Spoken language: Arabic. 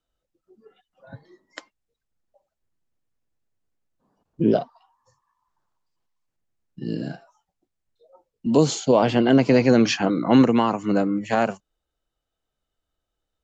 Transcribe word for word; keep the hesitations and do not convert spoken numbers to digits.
لا. لا. بص، هو عشان انا كده كده مش هم... عمري ما اعرف مدرب، مش عارف.